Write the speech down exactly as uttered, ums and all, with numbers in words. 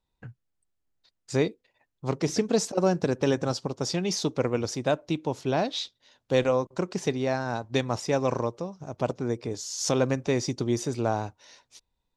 ¿Sí? Porque siempre he estado entre teletransportación y supervelocidad tipo Flash, pero creo que sería demasiado roto, aparte de que solamente si tuvieses la